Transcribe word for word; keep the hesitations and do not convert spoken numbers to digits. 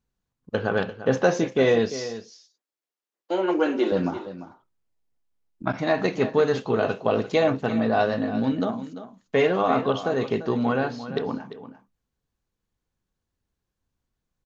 Pues a ver, esta sí que es un buen dilema. Imagínate que puedes curar cualquier enfermedad en el mundo, pero a costa de que tú mueras de una.